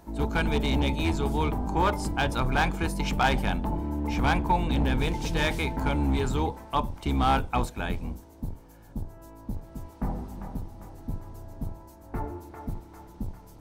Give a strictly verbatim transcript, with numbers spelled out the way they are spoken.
So können wir die Energie sowohl kurz- als auch langfristig speichern. Schwankungen in der Windstärke können wir so optimal ausgleichen.